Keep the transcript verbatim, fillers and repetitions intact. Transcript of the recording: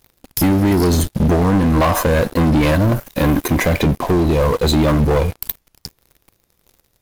Huey was born in Lafayette, Indiana, and contracted polio as a young boy.